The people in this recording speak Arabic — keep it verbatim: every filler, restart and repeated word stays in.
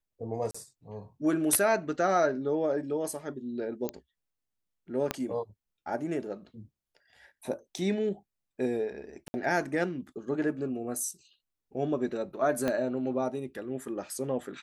الممثل اه. والمساعد بتاع اللي هو اللي هو صاحب ال- البطل اللي هو كيمو، اه. قاعدين يتغدوا. فكيمو آه، كان قاعد جنب الراجل ابن الممثل وهم بيتغدوا، قاعد زهقان، هم بعدين يتكلموا في الأحصنة وفي